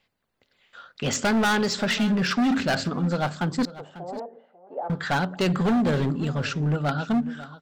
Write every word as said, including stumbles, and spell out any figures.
Gestern waren es verschiedene Schulklassen unserer Franziskusschule, die am Grab der Gründerin ihrer Schule waren